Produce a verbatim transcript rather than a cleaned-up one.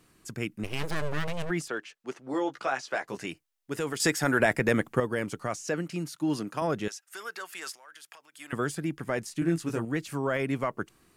Participate in hands-on learning and research with world-class faculty. With over six hundred academic programs across seventeen schools and colleges, Philadelphia's largest public university provides students with a rich variety of opportunities.